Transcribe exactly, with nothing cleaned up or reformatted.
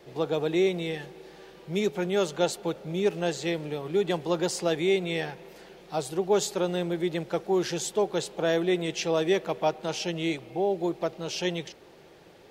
благоволение, мир принес Господь мир на землю, людям благословение, а с другой стороны мы видим, какую жестокость проявления человека по отношению к Богу и по отношению к